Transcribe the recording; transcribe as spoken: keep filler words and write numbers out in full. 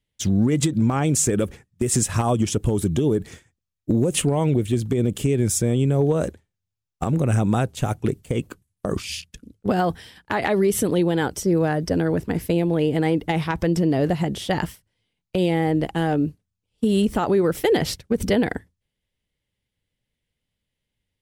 rigid mindset of this is how you're supposed to do it. What's wrong with just being a kid and saying, you know what, I'm going to have my chocolate cake first? Well, I, I recently went out to uh, dinner with my family, and I, I happened to know the head chef, and um, he thought we were finished with dinner.